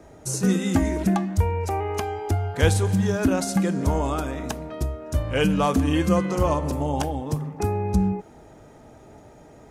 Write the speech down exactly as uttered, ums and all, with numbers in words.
Decir que supieras que no hay en la vida otro amor.